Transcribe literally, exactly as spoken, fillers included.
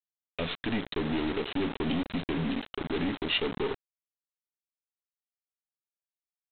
Ha scritto biografie politiche di Federico Chabod.